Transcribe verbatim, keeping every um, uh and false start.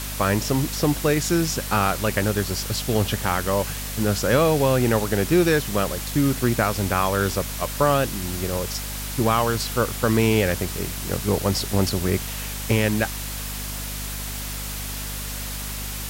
find some some places. Uh, like I know there's a, a school in Chicago, and they'll say, oh well, you know, we're going to do this. We want like two, three thousand dollars up up front, and you know, it's two hours for from me, and I think they you know do it once once a week, and